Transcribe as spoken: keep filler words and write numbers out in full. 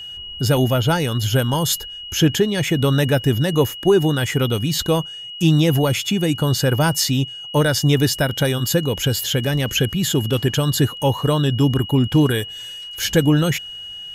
zauważając, że most przyczynia się do negatywnego wpływu na środowisko i niewłaściwej konserwacji oraz niewystarczającego przestrzegania przepisów dotyczących ochrony dóbr kultury, w szczególności